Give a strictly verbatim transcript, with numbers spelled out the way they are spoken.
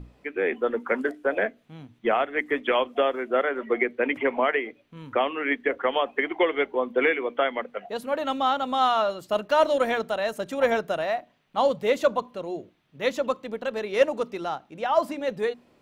ಇದನ್ನು ಖಂಡಿಸ್ತಾನೆ. ಯಾರಕ್ಕೆ ಜವಾಬ್ದಾರರು ಇದ್ದಾರೆ ಅದ್ರ ಬಗ್ಗೆ ತನಿಖೆ ಮಾಡಿ ಕಾನೂನು ರೀತಿಯ ಕ್ರಮ ತೆಗೆದುಕೊಳ್ಬೇಕು ಅಂತ ಹೇಳಿ ಒತ್ತಾಯ ಮಾಡ್ತಾರೆ. ಎಸ್ ನೋಡಿ, ನಮ್ಮ ನಮ್ಮ ಸರ್ಕಾರದವರು ಹೇಳ್ತಾರೆ, ಸಚಿವರು ಹೇಳ್ತಾರೆ, ನಾವು ದೇಶಭಕ್ತರು, ದೇಶಭಕ್ತಿ ಬಿಟ್ರೆ ಬೇರೆ ಏನು ಗೊತ್ತಿಲ್ಲ. ಇದು ಯಾವ ಸೀಮೆ ದ್ವೇಷ